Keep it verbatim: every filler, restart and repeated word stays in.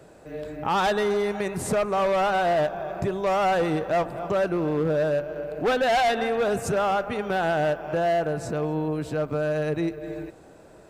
عليه من صلوات الله أفضلها والآل والصحب ما دارسه شفاري